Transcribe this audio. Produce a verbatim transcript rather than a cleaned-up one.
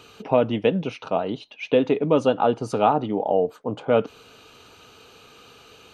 Opa die Wände streicht, stellt er immer sein altes Radio auf und hört